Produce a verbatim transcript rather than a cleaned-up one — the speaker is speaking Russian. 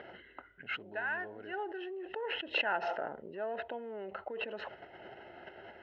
Да, дело даже не в том, что часто. Дело в том, какой тебе расход